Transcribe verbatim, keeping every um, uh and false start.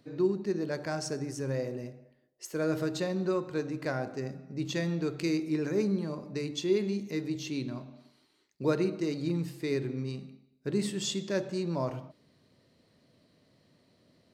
Vedute della casa di Israele, strada facendo predicate, dicendo che il regno dei cieli è vicino. Guarite gli infermi, risuscitate i morti,